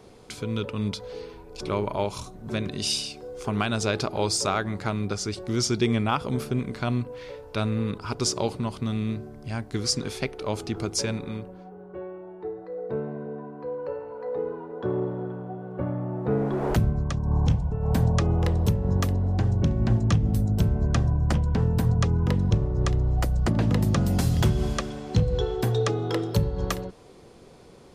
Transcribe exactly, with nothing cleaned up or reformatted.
findet. Und ich glaube auch, wenn ich von meiner Seite aus sagen kann, dass ich gewisse Dinge nachempfinden kann, dann hat es auch noch einen ja, gewissen Effekt auf die Patienten.